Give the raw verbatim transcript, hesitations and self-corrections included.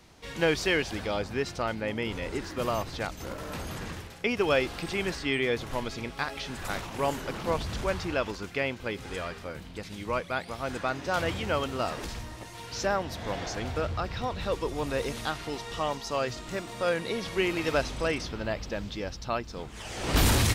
No, seriously guys, this time they mean it. It's the last chapter. Either way, Kojima Studios are promising an action-packed romp across twenty levels of gameplay for the iPhone, getting you right back behind the bandana you know and love. Sounds promising, but I can't help but wonder if Apple's palm-sized pimp phone is really the best place for the next M G S title.